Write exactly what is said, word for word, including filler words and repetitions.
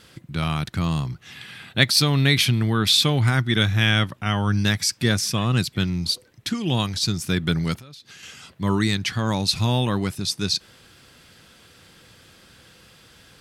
dot com. X-Zone Nation, we're so happy to have our next guests on. It's been too long since they've been with us. Marie and Charles Hall are with us this